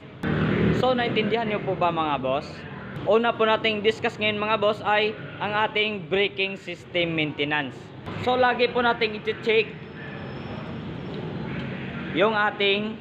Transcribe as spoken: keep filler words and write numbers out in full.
So, naintindihan niyo po ba mga boss? Una po nating discuss ngayon mga boss ay ang ating braking system maintenance. So, lagi po nating i-check yung ating